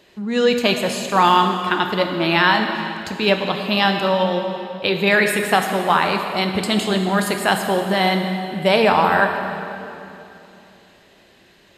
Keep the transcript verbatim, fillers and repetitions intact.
really takes a strong, confident man to be able to handle a very successful wife, and potentially more successful than they are,